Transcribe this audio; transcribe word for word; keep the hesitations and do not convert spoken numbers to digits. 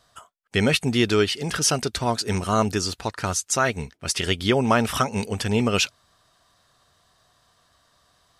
Wir möchten dir durch interessante Talks im Rahmen dieses Podcasts zeigen, was die Region Mainfranken unternehmerisch